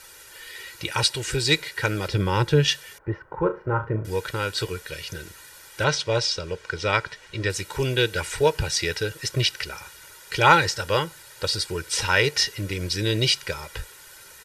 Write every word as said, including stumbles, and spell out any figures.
Die Astrophysik kann mathematisch bis kurz nach dem Urknall zurückrechnen. Das, was, salopp gesagt, in der Sekunde davor passierte, ist nicht klar. Klar ist aber, dass es wohl Zeit in dem Sinne nicht gab.